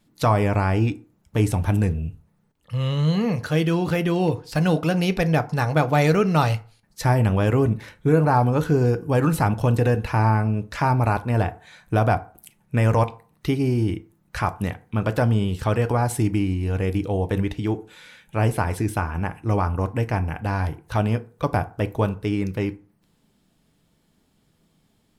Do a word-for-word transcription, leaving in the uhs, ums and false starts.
Joyride ปีสองพันหนึ่งอืมเคยดูเคยดูสนุกเรื่องนี้เป็นแบบหนังแบบวัยรุ่นหน่อยใช่หนังวัยรุ่นเรื่องราวมันก็คือวัยรุ่นสามคนจะเดินทางข้ามรัฐเนี่ยแหละแล้วแบบในรถที่ขับเนี่ยมันก็จะมีเขาเรียกว่า ซี บี Radio เป็นวิทยุไร้สายสื่อสารอะระหว่างรถด้วยกันอะได้คราวนี้ก็แบบไปกวนตีนไป